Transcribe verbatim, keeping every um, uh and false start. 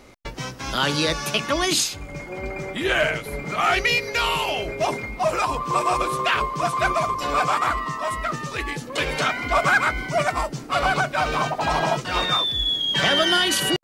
Are you ticklish? Yes. I mean, no. Oh, oh no. Oh, stop. Oh, stop. Oh, stop. Please, please stop. Oh, no. Oh, no. No, no, no. No, no. Have a nice